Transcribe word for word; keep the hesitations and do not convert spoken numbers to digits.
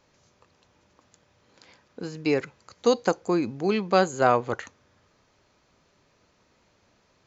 сбер кто такой бульбазавр